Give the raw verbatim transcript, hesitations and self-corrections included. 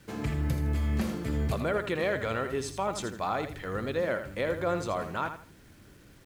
American Air Gunner is sponsored by Pyramyd Air. Air guns are not